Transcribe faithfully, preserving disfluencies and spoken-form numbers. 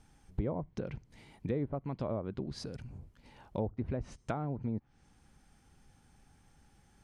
opiater. Det är ju för att man tar överdoser. Och de flesta, åtminstone